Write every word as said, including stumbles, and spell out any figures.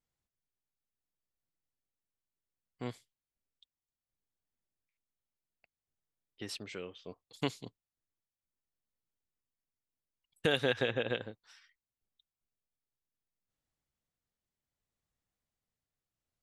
Hı, geçmiş olsun.